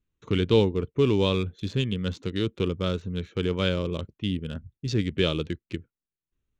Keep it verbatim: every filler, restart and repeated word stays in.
kui oli tookord põlu all, siis inimestega jutule pääsemiseks oli vaja olla aktiivne, isegi pealetükkiv.